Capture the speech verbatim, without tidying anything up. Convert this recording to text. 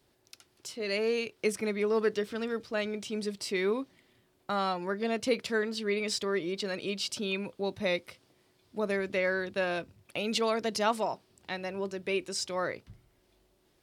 Today is going to be a little bit differently. We're playing in teams of two. Um, we're going to take turns reading a story each, and then each team will pick whether they're the angel or the devil, and then we'll debate the story.